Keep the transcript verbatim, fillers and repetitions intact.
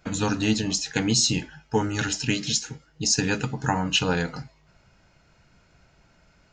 Обзор деятельности Комиссии по миростроительству и Совета по правам человека.